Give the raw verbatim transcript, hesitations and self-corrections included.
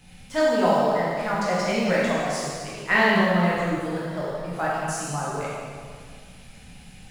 Tell me all, and count at any rate on my sympathy, and on my approval and help if I can see my way.